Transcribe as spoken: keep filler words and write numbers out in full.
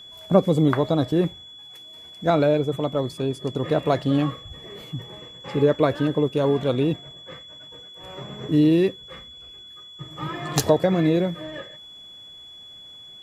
Pronto, meus amigos, voltando aqui. Galera, se eu falar pra vocês que eu troquei a plaquinha. Tirei a plaquinha, coloquei a outra ali. E de qualquer maneira